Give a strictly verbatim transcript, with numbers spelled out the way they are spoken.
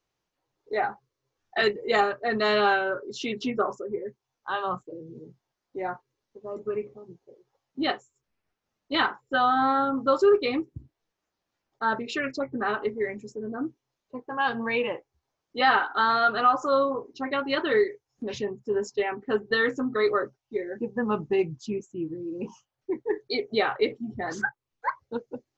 Yeah. And yeah, and then uh, she she's also here. I'm also here. Yeah. Yes. Yeah. So um, those are the games. Uh, be sure to check them out if you're interested in them. Check them out and rate it. Yeah. Um, and also check out the other submissions to this jam because there's some great work here. Give them a big juicy reading. it, yeah, if you can.